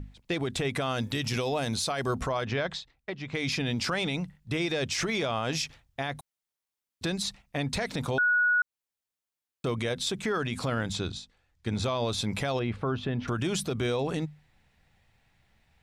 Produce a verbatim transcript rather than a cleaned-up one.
They would take on digital and cyber projects, education and training, data triage, acquisitions, and technical. Also get security clearances. Gonzalez and Kelly first introduced the bill in